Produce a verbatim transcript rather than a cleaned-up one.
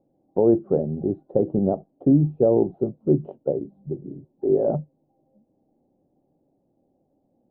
boyfriend is taking up two shelves of fridge space with his beer.